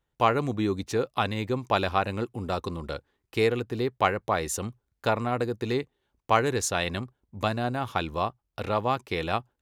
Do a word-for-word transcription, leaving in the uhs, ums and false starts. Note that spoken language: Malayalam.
പഴമുപയോഗിച്ച് അനേകം പലഹാരങ്ങൾ ഉണ്ടാക്കുന്നുണ്ട്, കേരളത്തിലെ പഴപ്പായസം, കർണ്ണാടകത്തിലെ പഴരസായനം, ബനാന ഹൽവ, റവാ കേല